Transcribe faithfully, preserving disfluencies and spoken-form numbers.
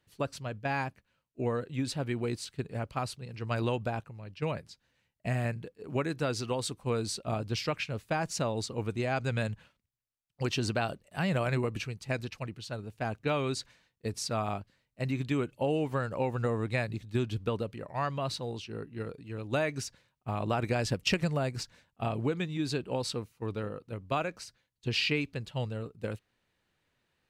flex my back or use heavy weights could possibly injure my low back or my joints. And what it does, it also causes uh, destruction of fat cells over the abdomen, which is about, you know, anywhere between ten to twenty percent of the fat goes. It's uh, and you can do it over and over and over again. You can do it to build up your arm muscles, your your your legs. Uh, a lot of guys have chicken legs. Uh, women use it also for their, their buttocks to shape and tone their their